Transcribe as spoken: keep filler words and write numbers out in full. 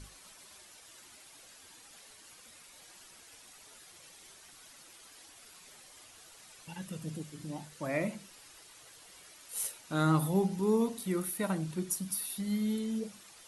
Attends, attends, attends. Ouais. Un robot qui a offert à une petite fille